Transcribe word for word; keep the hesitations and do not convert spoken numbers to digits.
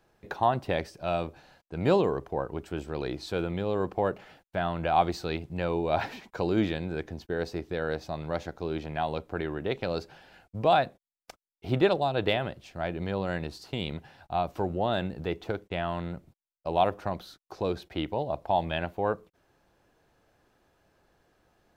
The context of the Mueller report, which was released. So the Mueller report found obviously no uh, collusion. The conspiracy theorists on Russia collusion now look pretty ridiculous, but he did a lot of damage, right? Mueller and his team. Uh, for one, they took down a lot of Trump's close people, uh, Paul Manafort,